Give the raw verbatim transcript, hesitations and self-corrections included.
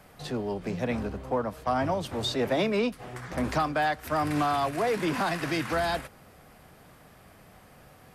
Who will be heading to the quarterfinals. We'll see if Amy can come back from uh, way behind to beat Brad.